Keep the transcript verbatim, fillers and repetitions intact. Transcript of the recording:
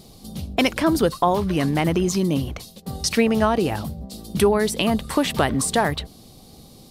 And it comes with all the amenities you need. Streaming audio, doors and push-button start,